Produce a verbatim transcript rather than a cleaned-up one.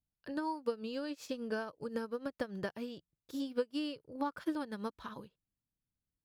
ꯑꯅꯧꯕ ꯃꯤꯑꯣꯏꯁꯤꯡꯒ ꯎꯅꯕ ꯃꯇꯝꯗ ꯑꯩ ꯀꯤꯕꯒꯤ ꯋꯥꯈꯜꯂꯣꯟ ꯑꯃ ꯐꯥꯎꯏ꯫